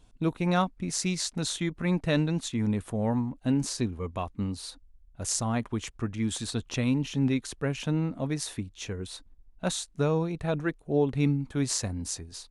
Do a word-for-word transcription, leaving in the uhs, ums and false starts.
Looking up, he sees the superintendent's uniform and silver buttons, a sight which produces a change in the expression of his features, as though it had recalled him to his senses.